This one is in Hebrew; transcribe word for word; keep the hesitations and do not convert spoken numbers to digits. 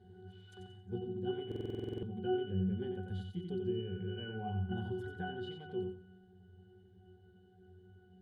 זאת מוקדם מדי, מוקדם מדי, באמת, התשתית עוד רעועה, אנחנו צריכים את האנשים הטוב.